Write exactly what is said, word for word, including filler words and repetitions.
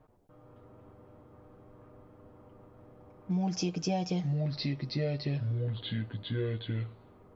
Мультик дядя. Мультик дядя. Мультик дядя.